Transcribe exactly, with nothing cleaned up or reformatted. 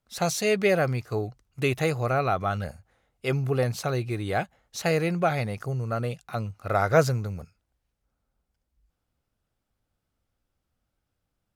सासे बेरामिखौ दैथायहरालाबानो ambulance सालायगिरिया siren बाहायनायखौ नुनानै आं रागा जोंदोंमोन।